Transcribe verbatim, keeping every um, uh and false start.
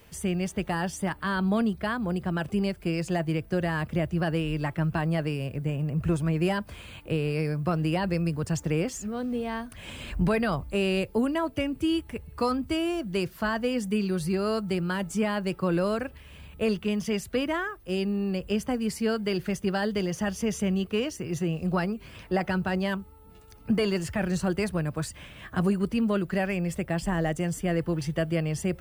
en este cas, a Mònica, Mònica Martínez, que és la directora creativa de la campanya de, de Plus Media. Eh, bon dia, benvinguts als tres. Bon dia. Bueno, eh, un autèntic conte de fades, d'il·lusió, de màgia, de color, el que ens espera en esta edició del Festival de les Arts Escèniques, enguany la campanya de les Carnestoltes. Bueno, pues ha volgut involucrar en este cas a l'agència de publicitat Dianese